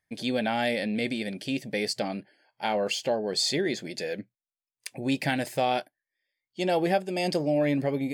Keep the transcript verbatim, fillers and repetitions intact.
you and I, and maybe even Keith, based on our Star Wars series we did, we kind of thought, you know, we have The Mandalorian probably